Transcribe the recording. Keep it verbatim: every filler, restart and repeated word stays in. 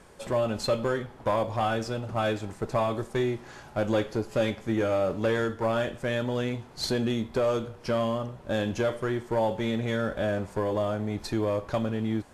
Restaurant in Sudbury, Bob Heisen, Heisen Photography. I'd like to thank the uh, Laird Bryant family, Cindy, Doug, John, and Jeffrey for all being here and for allowing me to uh, come in and use